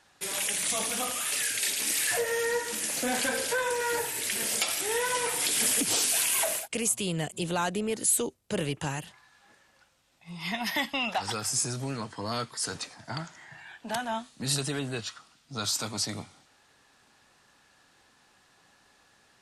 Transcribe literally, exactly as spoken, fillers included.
Kristina i Vladimir su prvi par. Da. Zada si se zbunila polako sad ti, a? Da, da. Misliš da ti je već dečko? Zašto si tako sigurno?